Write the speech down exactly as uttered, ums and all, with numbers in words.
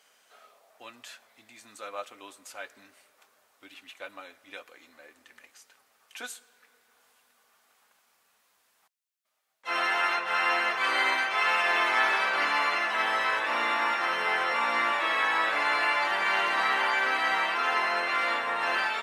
Und in diesen salvatorlosen Zeiten würde ich mich gerne mal wieder bei Ihnen melden demnächst. Tschüss!